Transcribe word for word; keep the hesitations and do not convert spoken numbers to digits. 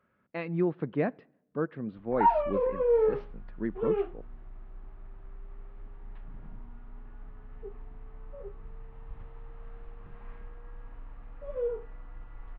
And you'll forget? Bertram's voice was insistent, reproachful.